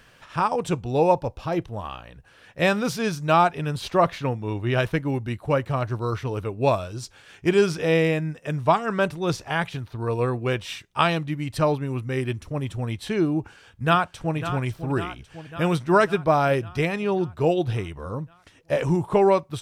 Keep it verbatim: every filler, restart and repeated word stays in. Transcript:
How to Blow Up a Pipeline. And this is not an instructional movie. I think it would be quite controversial if it was. It is an environmentalist action thriller, which IMDb tells me was made in twenty twenty-two, not twenty twenty-three, not twenty, not twenty, and was directed by Daniel Goldhaber, who co-wrote the